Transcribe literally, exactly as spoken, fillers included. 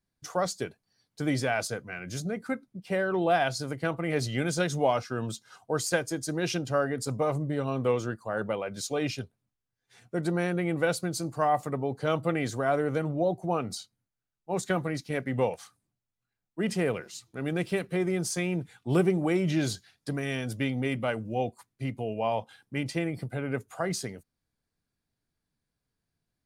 trusted to these asset managers, and they couldn't care less if the company has unisex washrooms or sets its emission targets above and beyond those required by legislation. They're demanding investments in profitable companies rather than woke ones. Most companies can't be both. Retailers, I mean, they can't pay the insane living wages demands being made by woke people while maintaining competitive pricing.